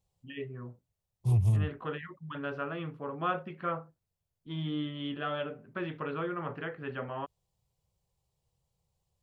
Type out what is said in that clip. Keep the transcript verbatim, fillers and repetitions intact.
colegio. En Ujú. el colegio como en la sala de informática y la verdad, pues y por eso hay una materia que se llamaba